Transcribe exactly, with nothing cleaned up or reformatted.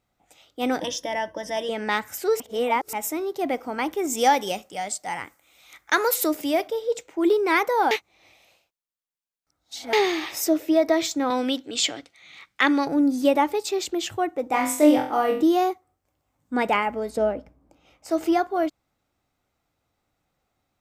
یه نوع اشتراک گذاری مخصوص کسانی که به کمک زیادی احتیاج دارن. اما سوفیا که هیچ پولی نداشت. سوفیا داشت ناامید میشد. اما اون یه دفعه چشمش خورد به دستای آردی مادر بزرگ. سوفیا پرسید